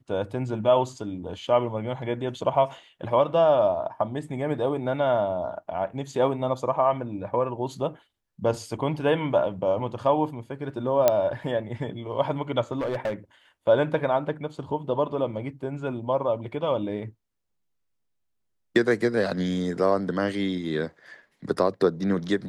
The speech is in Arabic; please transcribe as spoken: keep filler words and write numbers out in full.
ت- تنزل بقى وسط الشعب المرجاني والحاجات دي بصراحه. الحوار ده حمسني جامد قوي ان انا ع- نفسي قوي ان انا بصراحه اعمل حوار الغوص ده. بس كنت دايما بقى, بقى متخوف من فكره اللي هو يعني الواحد ممكن يحصل له اي حاجه. فهل انت كان عندك نفس الخوف ده برضو لما جيت تنزل مره قبل كده ولا ايه؟ كده كده يعني طبعا دماغي بتقعد توديني وتجيبني.